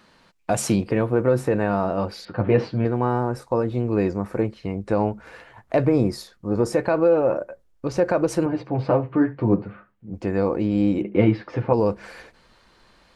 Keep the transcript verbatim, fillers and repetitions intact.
Assim, que nem eu falei pra você, né? Eu acabei assumindo uma escola de inglês, uma franquia. Então, é bem isso. Você acaba, você acaba sendo responsável por tudo, entendeu? E é isso que você falou.